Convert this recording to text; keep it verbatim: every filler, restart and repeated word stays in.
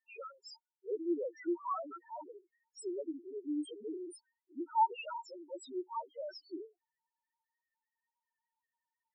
shows, radio true crime or comedy, celebrity interviews or news, you call the shots and listen to podcasts too.